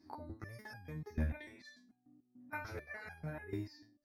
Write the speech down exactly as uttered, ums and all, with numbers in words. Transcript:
completamente la nariz. Al relajar la nariz,